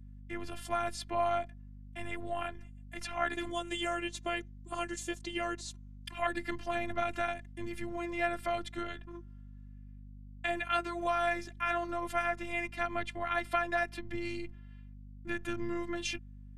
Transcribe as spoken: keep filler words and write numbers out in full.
it was a flat spot, and he won. It's hard to win the yardage by one hundred fifty yards. Hard to complain about that. And if you win the N F L, it's good. And otherwise, I don't know if I have to handicap much more. I find that to be that the movement should